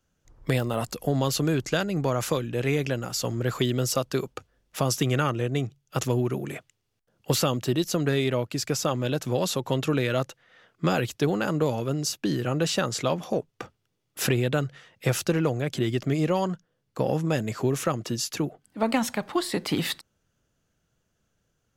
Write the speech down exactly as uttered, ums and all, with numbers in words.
menar att om man som utlänning bara följde reglerna som regimen satte upp fanns det ingen anledning att vara orolig. Och samtidigt som det irakiska samhället var så kontrollerat märkte hon ändå av en spirande känsla av hopp. Freden efter det långa kriget med Iran gav människor framtidstro. Det var ganska positivt.